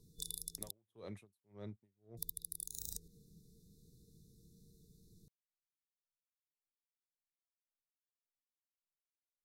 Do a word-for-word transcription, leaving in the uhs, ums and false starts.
Naruto-Entrance-Moment-Niveau.